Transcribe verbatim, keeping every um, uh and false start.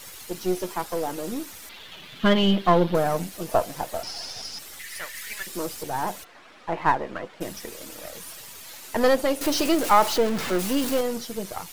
the juice of half a lemon, honey, olive oil, and salt and pepper. So pretty much most of that I had in my pantry anyways. And then it's nice because she gives options for vegans, she gives